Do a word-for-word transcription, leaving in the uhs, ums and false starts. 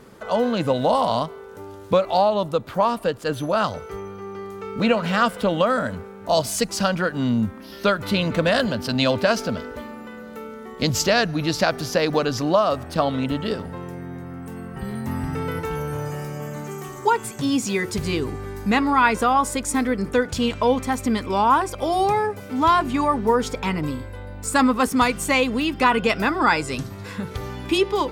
only the law, but all of the prophets as well. We don't have to learn all six hundred thirteen commandments in the Old Testament. Instead, we just have to say, what does love tell me to do? What's easier to do? Memorize all six hundred thirteen Old Testament laws or love your worst enemy? Some of us might say we've got to get memorizing. People